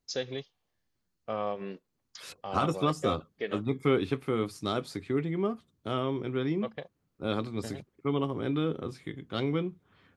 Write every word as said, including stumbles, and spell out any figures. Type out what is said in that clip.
tatsächlich. Ähm, Hartes aber ja, Pflaster. genau. Also ich habe für, ich hab für Snipe Security gemacht ähm, in Berlin. Okay. Äh, hatte eine Mhm. Security-Firma noch am Ende, als ich gegangen bin.